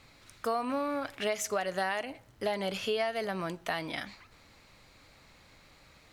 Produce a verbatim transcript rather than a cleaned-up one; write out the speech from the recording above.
¿Cómo resguardar la energía de la montaña?